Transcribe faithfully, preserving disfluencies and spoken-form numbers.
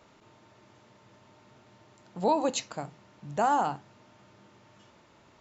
вовочка да